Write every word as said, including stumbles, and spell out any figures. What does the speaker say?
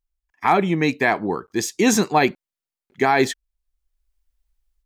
How do you make that work? This isn't like guys